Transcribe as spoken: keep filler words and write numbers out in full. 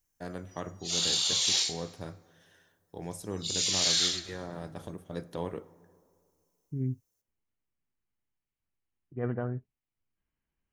إعلان حرب وبدأت تكشف قواتها، ومصر والبلاد العربية دخلوا في حالة طوارئ. مم. جامد أوي.